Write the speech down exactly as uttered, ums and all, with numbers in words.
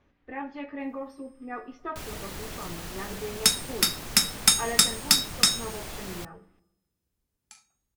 Wprawdzie kręgosłup miał istotnie potłuczony, jakby nie swój, ale ten ból stopniowo przemijał.